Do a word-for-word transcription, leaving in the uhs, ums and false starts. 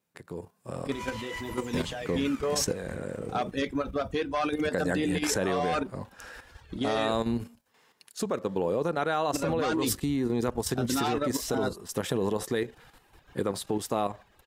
Cricket देखने को मिली शायकीन को। अब एक मरतबा फिर बॉलिंग में tebdíli और je super to bylo, jo, ten areál Aston Villa je obrovský, za poslední čtyři roky se strašně rozrostly, je tam spousta